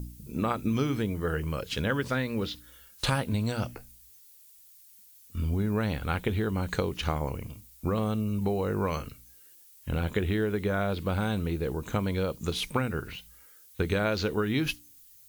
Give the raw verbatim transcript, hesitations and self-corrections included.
not moving very much, and everything was tightening up. And we ran. I could hear my coach hollering, "Run, boy, run." And I could hear the guys behind me that were coming up, the sprinters, the guys that were used